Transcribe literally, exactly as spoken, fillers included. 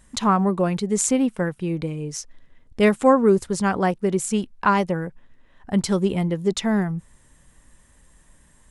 Tom were going to the city for a few days. Therefore, Ruth was not likely to see either until the end of the term.